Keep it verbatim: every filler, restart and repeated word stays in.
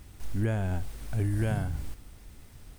软软